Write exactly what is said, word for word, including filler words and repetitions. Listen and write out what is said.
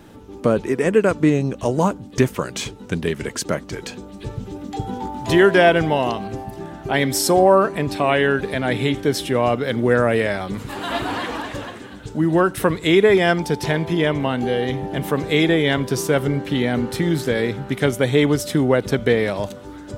But it ended up being a lot different than David expected. Dear Dad and Mom, I am sore and tired, and I hate this job and where I am. We worked from eight a.m. to ten p.m. Monday and from eight a.m. to seven p.m. Tuesday because the hay was too wet to bale.